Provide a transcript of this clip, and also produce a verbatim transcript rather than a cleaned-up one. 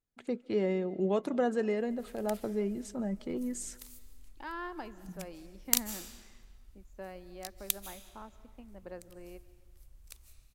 Por que que é? O outro brasileiro ainda foi lá fazer isso, né? Que isso? Ah, mas isso aí. Isso aí é a coisa mais fácil que tem, né, brasileiro?